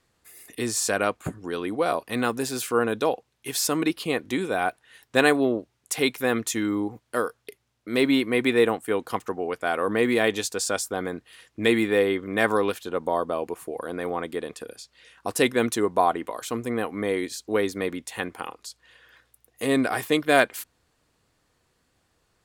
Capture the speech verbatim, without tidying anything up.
is set up really well. And now this is for an adult. If somebody can't do that, then I will take them to, or maybe maybe they don't feel comfortable with that, or maybe I just assess them and maybe they've never lifted a barbell before and they want to get into this. I'll take them to a body bar, something that weighs, weighs maybe ten pounds. And I think that